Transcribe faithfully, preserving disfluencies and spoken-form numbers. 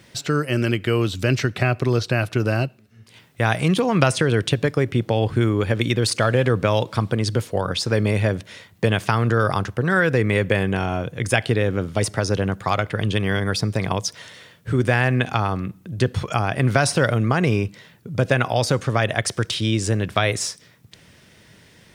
and then it goes venture capitalist after that? Yeah, angel investors are typically people who have either started or built companies before. So they may have been a founder or entrepreneur. They may have been an executive, a vice president of product or engineering or something else, who then um, dip, uh, invest their own money, but then also provide expertise and advice